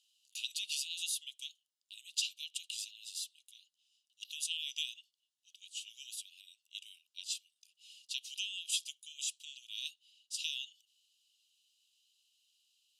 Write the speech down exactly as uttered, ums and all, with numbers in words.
강제 기상하셨습니까? 아니면 자발적 기상하셨습니까? 어떤 상황이든 모두가 즐거웠으면 하는 일요일 아침입니다. 자, 부담 없이 듣고 싶은 노래 사연